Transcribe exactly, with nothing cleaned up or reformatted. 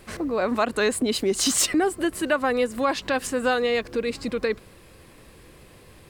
Ogółem warto jest nie śmiecić. No zdecydowanie, zwłaszcza w sezonie, jak turyści tutaj